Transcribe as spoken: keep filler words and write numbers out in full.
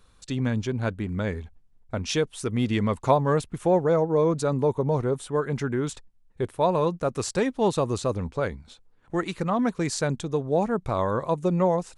steam engine had been made, and ships the medium of commerce before railroads and locomotives were introduced, it followed that the staples of the Southern Plains were economically sent to the water power of the North